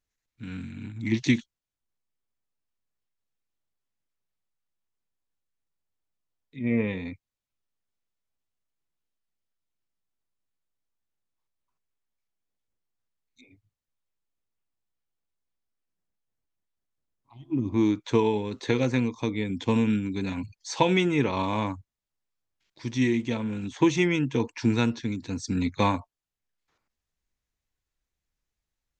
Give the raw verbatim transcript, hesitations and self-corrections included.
음, 일찍, 예, 그, 저, 제가 생각하기엔 저는 그냥 서민이라 굳이 얘기하면 소시민적 중산층 있지 않습니까?